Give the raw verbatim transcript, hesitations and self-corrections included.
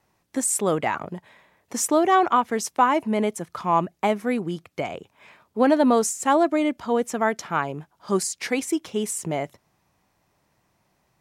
The Slowdown. The Slowdown offers five minutes of calm every weekday. One of the most celebrated poets of our time, host Tracy K. Smith,